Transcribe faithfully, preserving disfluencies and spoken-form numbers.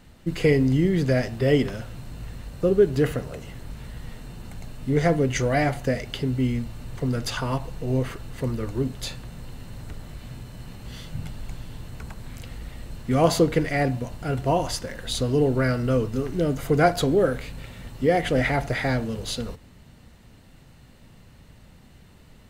you can use that data a little bit differently. You have a draft that can be from the top or from the root. You also can add a boss there, so a little round node. You know, for that to work, you actually have to have little cinnamon.